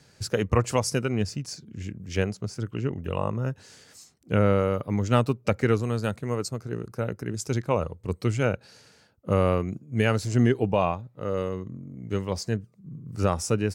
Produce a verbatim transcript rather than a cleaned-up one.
Dneska i proč vlastně ten měsíc žen jsme si řekli, že uděláme. Uh, a možná to taky rezonuje s nějakýma věcmi, které, které vy jste říkali, jo. Protože uh, my, já myslím, že my oba uh, vlastně v zásadě